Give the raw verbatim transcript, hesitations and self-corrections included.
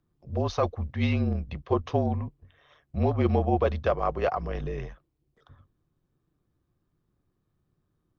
bo sa kutwing di-pothole mo boemo bo ba ditaba bo ya amoheleha.